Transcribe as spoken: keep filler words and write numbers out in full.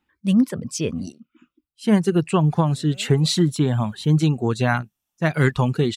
您怎么建议？现在这个状况是全世界哈先进国家在儿童可以